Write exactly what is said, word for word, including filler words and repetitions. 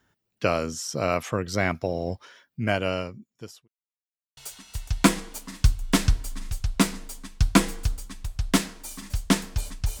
does. Uh, for example, Meta this week.